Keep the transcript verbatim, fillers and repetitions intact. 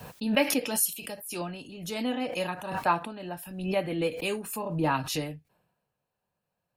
In vecchie classificazioni il genere era trattato nella famiglia delle Euforbiacee.